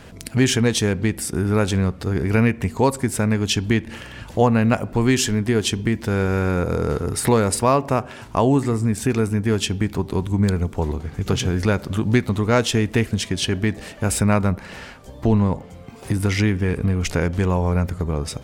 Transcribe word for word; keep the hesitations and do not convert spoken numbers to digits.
više neće biti izrađeni od granitnih kockica, nego će biti onaj povišeni dio će biti e, sloj asfalta, a uzlazni, silazni dio će biti od, od gumirane podloge. I to će izgledati bitno drugačije i tehnički će biti, ja se nadam, puno izdrživije nego što je bila ova varijanta koja je bila do sada.